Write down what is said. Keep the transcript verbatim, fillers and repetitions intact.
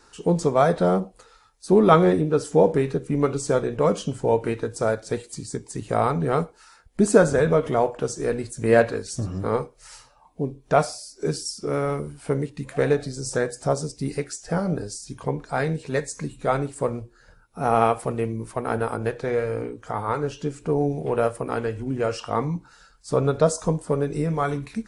und so weiter, so lange ihm das vorbetet, wie man das ja den Deutschen vorbetet seit sechzig, siebzig Jahren, ja, bis er selber glaubt, dass er nichts wert ist. Mhm. Ja. Und das ist äh, für mich die Quelle dieses Selbsthasses, die extern ist. Sie kommt eigentlich letztlich gar nicht von äh, von dem von einer Annette Kahane Stiftung oder von einer Julia Schramm, sondern das kommt von den ehemaligen Kriegsveteranen.